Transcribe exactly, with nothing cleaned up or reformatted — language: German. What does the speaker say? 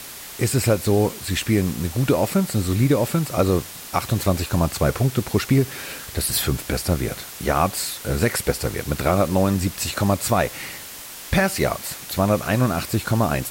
ist es halt so, sie spielen eine gute Offense, eine solide Offense, also achtundzwanzig Komma zwei Punkte pro Spiel, das ist fünf bester Wert. Yards, äh, sechs bester Wert mit dreihundertneunundsiebzig Komma zwei. Pass Yards, zweihunderteinundachtzig Komma eins.